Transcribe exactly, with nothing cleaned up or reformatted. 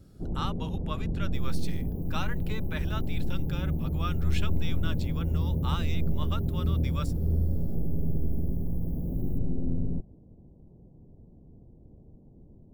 આ બહુ પવિત્ર દિવસ છે કારણ કે પહેલા તીર્થંકર ભગવાન ઋષભદેવના જીવનનો આ એક મહત્વનો દિવસ